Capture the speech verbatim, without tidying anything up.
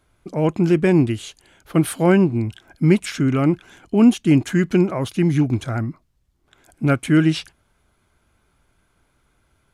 Orten lebendig, von Freunden, Mitschülern und den Typen aus dem Jugendheim. Natürlich